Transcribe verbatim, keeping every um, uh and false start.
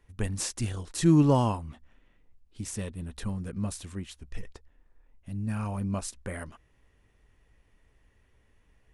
"You've been still too long," he said in a tone that must have reached the pit, "and now I must bear my